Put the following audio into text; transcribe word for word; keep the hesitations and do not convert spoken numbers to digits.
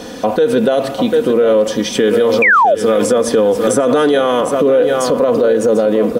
A te wydatki, które oczywiście wiążą się z realizacją zadania, które co prawda jest zadaniem